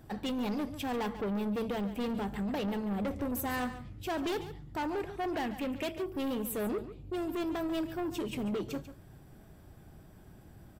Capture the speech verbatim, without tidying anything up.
Tin nhắn được cho là của nhân viên đoàn phim vào tháng bảy năm ngoái được tung ra, cho biết có một hôm đoàn phim kết thúc ghi hình sớm, nhưng viên băng nghiên không chịu chuẩn bị cho